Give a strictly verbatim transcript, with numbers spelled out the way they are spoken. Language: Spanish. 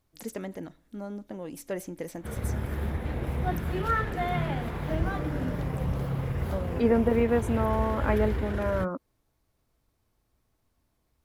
tristemente no, no, no tengo historias interesantes así. ¿Y dónde vives no hay alguna